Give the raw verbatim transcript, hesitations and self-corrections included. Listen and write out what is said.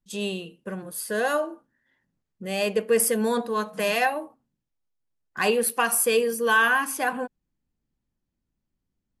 de promoção, né? Depois você monta o hotel, aí os passeios lá, você arruma.